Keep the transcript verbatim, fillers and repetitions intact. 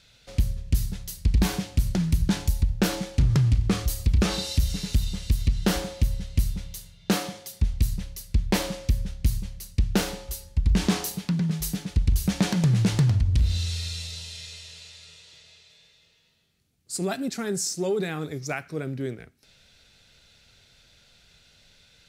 So let me try and slow down exactly what I'm doing there.